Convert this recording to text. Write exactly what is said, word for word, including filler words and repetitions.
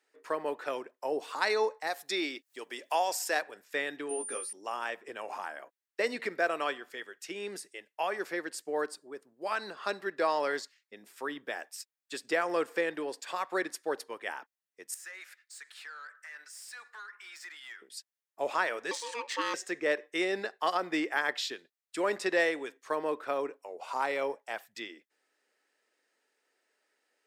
promo code Ohio F D, you'll be all set when FanDuel goes live in Ohio. Then you can bet on all your favorite teams in all your favorite sports with one hundred dollars in free bets. Just download FanDuel's top-rated sportsbook app. It's safe, secure, and super easy to use. Ohio, this is your chance to get in on the action. Join today with promo code Ohio F D.